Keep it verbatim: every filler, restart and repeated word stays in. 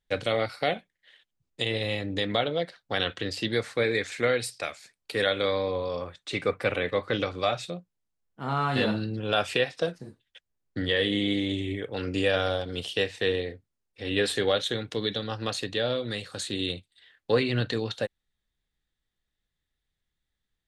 a trabajar eh, de barback. Bueno, al principio fue de floor staff, que eran los chicos que recogen los vasos Ah, ya. en la fiesta. Sí. Y ahí un día mi jefe, que yo soy igual soy un poquito más maceteado, me dijo así, oye, ¿no te gusta